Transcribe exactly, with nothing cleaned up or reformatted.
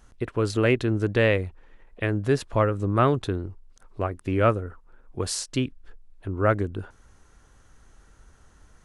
It was late in the day, and this part of the mountain, like the other, was steep and rugged.